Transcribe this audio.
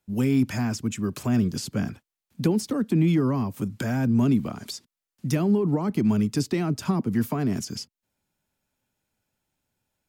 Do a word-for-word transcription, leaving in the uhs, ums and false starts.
way past what you were planning to spend. Don't start the new year off with bad money vibes. Download Rocket Money to stay on top of your finances.